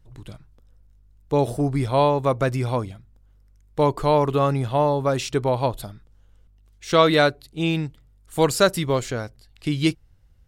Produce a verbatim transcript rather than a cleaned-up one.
بودم، با خوبی ها و بدی هایم، با کاردانی ها و اشتباهاتم. شاید این فرصتی باشد که یک